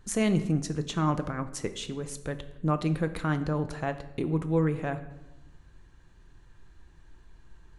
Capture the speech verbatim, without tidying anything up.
"Say anything to the child about it," she whispered, nodding her kind old head. "It would worry her."